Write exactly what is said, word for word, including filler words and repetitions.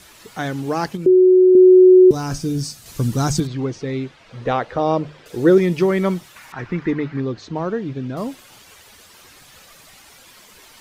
I am rocking glasses from glasses U S A dot com. Really enjoying them. I think they make me look smarter, even though